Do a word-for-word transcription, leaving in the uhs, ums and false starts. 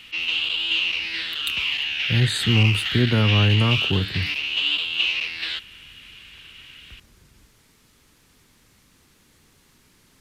Es mums piedāvāju nākotni.